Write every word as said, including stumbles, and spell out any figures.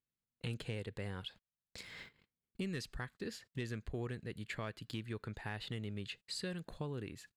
and cared about. In this practice, it is important that you try to give your compassionate image certain qualities